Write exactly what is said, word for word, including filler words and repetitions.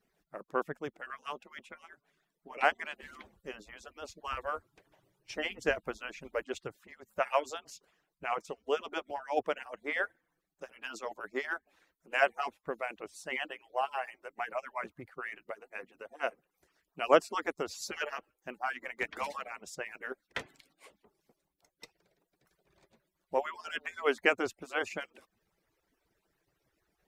are perfectly parallel to each other. What I'm going to do is, using this lever, change that position by just a few thousandths. Now it's a little bit more open out here than it is over here, and that helps prevent a sanding line that might otherwise be created by the edge of the head. Now let's look at the setup and how you're going to get going on a sander. What we want to do is get this positioned